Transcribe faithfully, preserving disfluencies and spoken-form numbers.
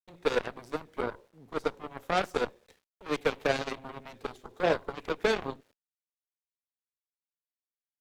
ad esempio in questa prima fase, ricalcare il movimento del suo corpo, ricalcare